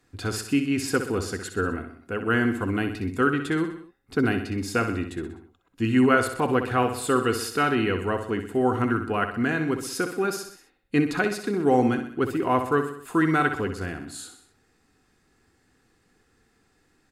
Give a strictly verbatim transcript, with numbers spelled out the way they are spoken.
Tuskegee syphilis experiment that ran from nineteen thirty-two to nineteen seventy-two. The U S Public Health Service study of roughly four hundred black men with syphilis enticed enrollment with the offer of free medical exams.